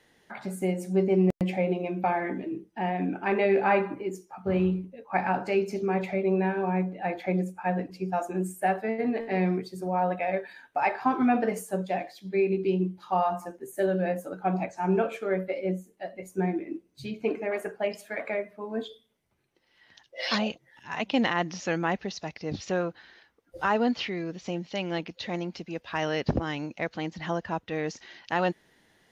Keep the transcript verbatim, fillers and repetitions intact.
practices within the training environment. Um, I know I it's probably quite outdated, my training now. I, I trained as a pilot in two thousand seven, um, which is a while ago, but I can't remember this subject really being part of the syllabus or the context. I'm not sure if it is at this moment. Do you think there is a place for it going forward? I, I can add sort of my perspective. So I went through the same thing, like training to be a pilot, flying airplanes and helicopters. I went